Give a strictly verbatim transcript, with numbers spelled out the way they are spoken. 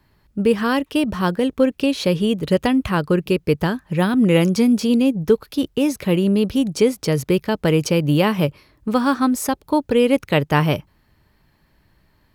बिहार के भागलपुर के शहीद रतन ठाकुर के पिता रामनिरंजन जी ने दुःख की इस घड़ी में भी जिस जज़्बे का परिचय दिया है, वह हम सबको प्रेरित करता है।